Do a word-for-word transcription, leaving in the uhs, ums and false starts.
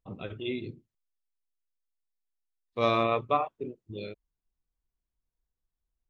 أكيد. فبعد